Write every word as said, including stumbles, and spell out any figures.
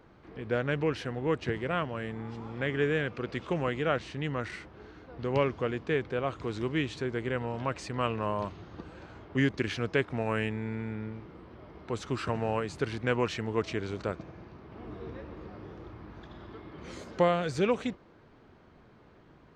in da je najboljše mogoče igramo in ne glede proti komu igraš, če nimaš dovolj kvalitete, lahko izgubiš, tako da gremo maksimalno v jutrišnjo tekmo in poskušamo iztržiti najboljši mogoči rezultat. Pa zelo hitro.